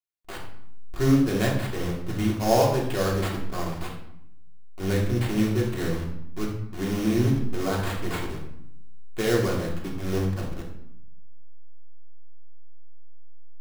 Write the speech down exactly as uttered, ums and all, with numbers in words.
proved the next day to be all that Jarvis had promised, and they continued their journey with renewed elasticity, fair weather keeping them comfortable.